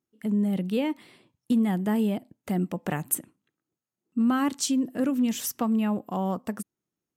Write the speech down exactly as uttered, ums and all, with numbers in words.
energię i nadaje tempo pracy. Marcin również wspomniał o tak